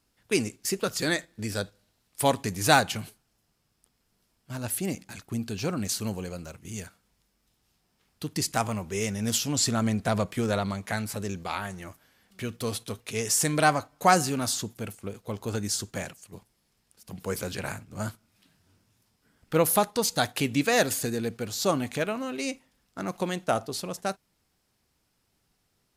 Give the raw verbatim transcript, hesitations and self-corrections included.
Quindi situazione di disa- forte disagio. Ma alla fine, al quinto giorno, nessuno voleva andare via. Tutti stavano bene, nessuno si lamentava più della mancanza del bagno, piuttosto che sembrava quasi una superflu- qualcosa di superfluo. Sto un po' esagerando, eh? Però fatto sta che diverse delle persone che erano lì hanno commentato, sono state